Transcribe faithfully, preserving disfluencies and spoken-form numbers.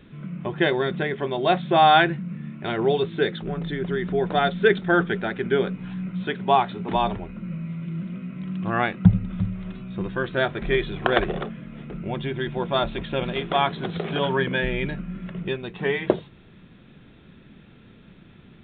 Okay, we're going to take it from the left side, and I rolled a six. One, two, three, four, five, six. Perfect. I can do it. Sixth box is the bottom one. All right. So the first half of the case is ready. One, two, three, four, five, six, seven, eight boxes still remain in the case.